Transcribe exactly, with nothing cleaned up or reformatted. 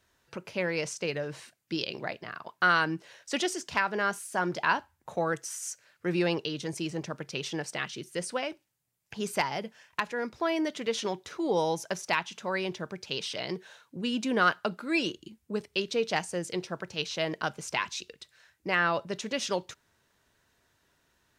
precarious state of being right now. Um, so Justice Kavanaugh summed up courts reviewing agencies' interpretation of statutes this way. He said, after employing the traditional tools of statutory interpretation, we do not agree with H H S's interpretation of the statute. Now, the traditional t-